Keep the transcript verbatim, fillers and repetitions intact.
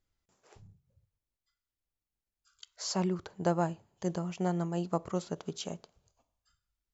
салют давай ты должна на мои вопросы отвечать